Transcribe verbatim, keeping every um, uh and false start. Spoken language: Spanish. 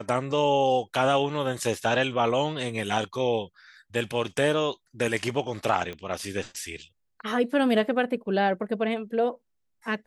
tratando cada uno de encestar el balón en el arco del portero del equipo contrario, por así decirlo. Ay, pero mira qué particular, porque por ejemplo, ac-